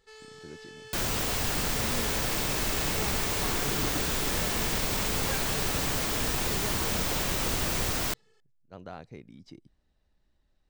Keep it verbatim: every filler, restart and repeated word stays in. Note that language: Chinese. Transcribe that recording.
这个节目。让大家可以理解。